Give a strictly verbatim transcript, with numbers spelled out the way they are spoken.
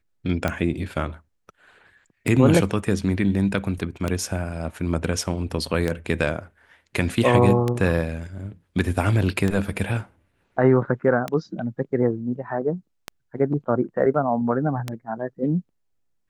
ده حقيقي فعلا. ايه بقول لك. النشاطات يا زميلي اللي انت كنت بتمارسها في المدرسة وانت صغير كده؟ كان في حاجات اه، آه، بتتعمل كده فاكرها؟ ايوه فاكرها. بص انا فاكر يا زميلي حاجه. الحاجه دي طريق تقريبا عمرنا ما هنرجع لها تاني.